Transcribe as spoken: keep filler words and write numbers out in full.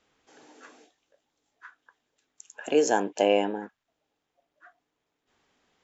хризантемы